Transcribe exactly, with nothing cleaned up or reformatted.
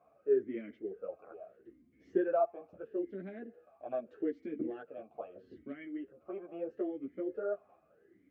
is the actual filter. Sit it up into the filter head, and then twist it and lock it in place. Ryan, we completed the install of the filter.